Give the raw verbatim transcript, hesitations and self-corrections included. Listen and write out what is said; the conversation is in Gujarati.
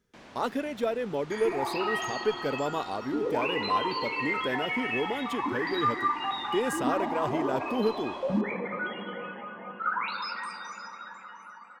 આખરે જ્યારે મોડ્યુલર રસોડું સ્થાપિત કરવામાં આવ્યું ત્યારે મારી પત્ની તેનાથી રોમાંચિત થઈ ગઈ હતી. તે સારગ્રાહી લાગતું હતું.